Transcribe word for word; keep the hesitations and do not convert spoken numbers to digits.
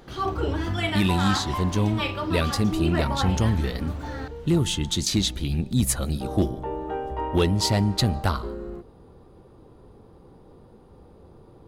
一零一十分钟，两千坪养生庄园，六十至七十坪一层一户，文山正大。